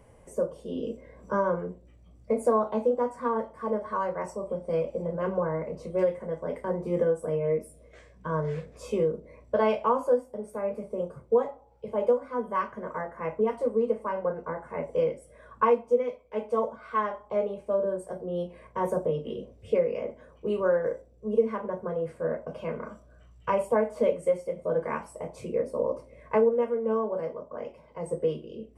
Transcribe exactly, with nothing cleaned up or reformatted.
so key. Um, and so I think that's how kind of how I wrestled with it in the memoir, and to really kind of like undo those layers um, too. But I also am starting to think, what if I don't have that kind of archive? We have to redefine what an archive is. I didn't, I don't have any photos of me as a baby, period. We were, we didn't have enough money for a camera. I started to exist in photographs at two years old. I will never know what I look like as a baby.